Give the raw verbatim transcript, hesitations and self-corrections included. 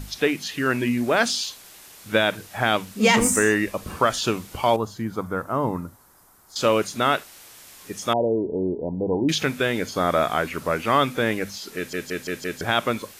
states here in the U S that have yes. some very oppressive policies of their own. So it's not it's not a, a, a Middle Eastern thing. It's not a Azerbaijan thing. It's it's it's it's, it's it happens